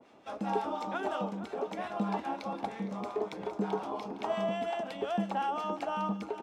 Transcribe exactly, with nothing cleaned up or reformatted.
Yo quiero bailar contigo esta onda. Yo esta onda.